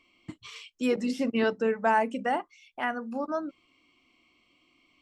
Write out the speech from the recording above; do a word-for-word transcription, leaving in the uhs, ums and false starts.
diye düşünüyordur belki de. Yani bunun